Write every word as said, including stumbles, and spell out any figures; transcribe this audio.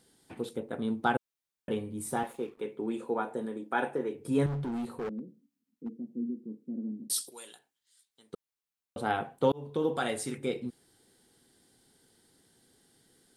pues que también parte del aprendizaje que tu hijo va a tener y parte de quién tu hijo es, es aquello que observa en la escuela. Entonces, o sea, todo, todo para decir que